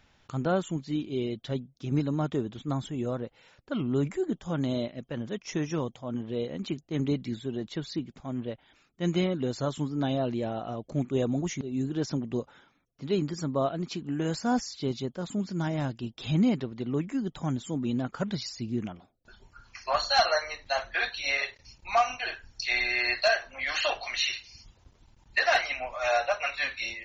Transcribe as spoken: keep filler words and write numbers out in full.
간다 송지 차 게밀마도 베도 나서 요래 다 로규기 톤에 에페네 최저 톤에 엔직 템데 디즈레 칩시기 톤에 덴데 르사 송지 나야리아 콩토야 몽고시 유그레성도 근데 인데선바 아니 치 르사스 제제 다 송지 나야기 걔네도데 로규기 톤에 송비나 카르시 시기나로 와사랑이다 벽이 망들 게다 유소 kum시 대단히 뭐 다 먼저기